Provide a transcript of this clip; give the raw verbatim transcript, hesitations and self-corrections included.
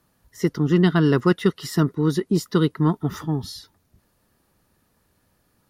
C'est en général la voiture qui s'impose historiquement en France.